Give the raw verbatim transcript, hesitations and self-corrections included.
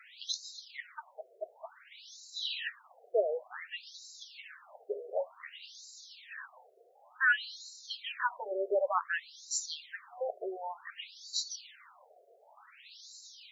What about